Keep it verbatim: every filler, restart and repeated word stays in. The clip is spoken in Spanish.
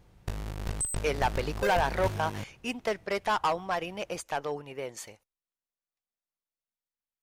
En la película La Roca interpreta a un marine estadounidense.